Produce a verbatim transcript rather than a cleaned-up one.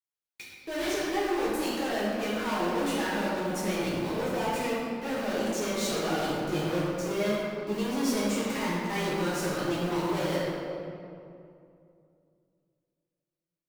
对，但是但是我自己个人偏好，我不喜欢喝冰淇淋，我如果要去任何一间手摇饮店，我直接一定是先去看它有没有什么柠檬味的